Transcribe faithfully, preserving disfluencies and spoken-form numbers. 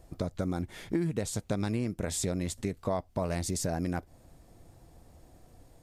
tämän, yhdessä tämän impressionistikappaleen sisään minä